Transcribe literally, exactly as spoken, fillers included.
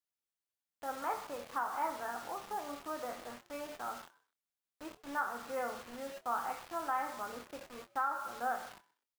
The message, however, also included the phrase of "This is not a drill" used for actual live ballistic missiles alerts.